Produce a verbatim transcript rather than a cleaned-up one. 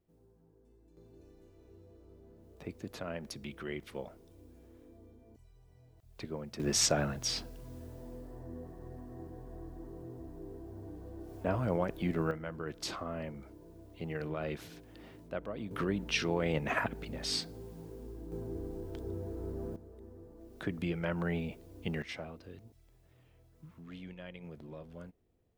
Take the time to be grateful, to go into this silence. Now I want you to remember a time in your life that brought you great joy and happiness. Could be a memory in your childhood, reuniting with loved ones,